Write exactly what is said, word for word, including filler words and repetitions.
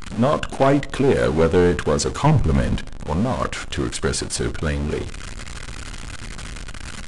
not quite clear whether it was a compliment or not to express it so plainly.